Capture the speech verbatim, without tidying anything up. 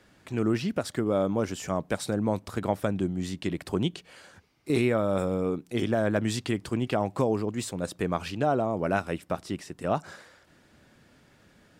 technologie, parce que euh, moi je suis un, personnellement très grand fan de musique électronique. Et, euh, et la, la musique électronique a encore aujourd'hui son aspect marginal, hein, voilà, rave party, et cetera.